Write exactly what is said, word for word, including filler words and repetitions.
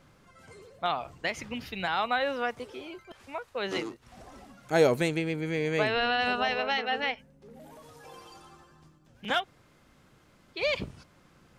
Ó, dez segundos final, nós vai ter que fazer uma coisa aí. Aí, ó, vem, vem, vem, vem, vem. Vai, vai, vai, vai, vai, vai, vai, vai. Não! Que?